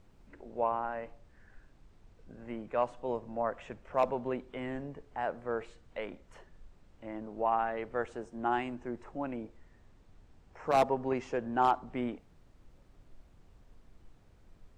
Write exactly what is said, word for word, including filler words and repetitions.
why the Gospel of Mark should probably end at verse eight, and why verses nine through twenty probably should not be